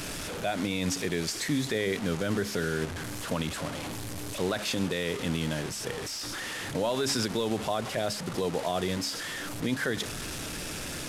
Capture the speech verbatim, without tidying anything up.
So that means it is Tuesday, November third, twenty twenty. Election Day in the United States. And while this is a global podcast with a global audience, we encourage